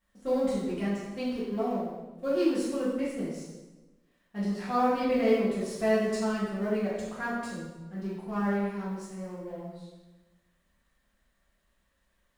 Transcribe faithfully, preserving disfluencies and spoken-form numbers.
Thornton began to think it long, for he was full of business, and had hardly been able to spare the time for running up to Crampton and inquiring how Miss Hale was.